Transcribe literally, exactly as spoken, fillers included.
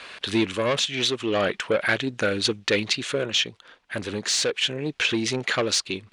To the advantages of light were added those of dainty furnishing, and an exceptionally pleasing colour scheme,